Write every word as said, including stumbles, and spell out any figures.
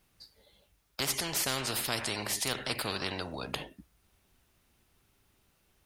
Distant sounds of fighting still echoed in the wood.